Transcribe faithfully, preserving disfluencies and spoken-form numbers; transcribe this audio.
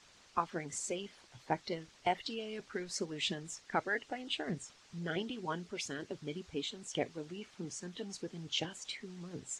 offering safe, effective, F D A-approved solutions covered by insurance. ninety-one percent of M I D I patients get relief from symptoms within just two months.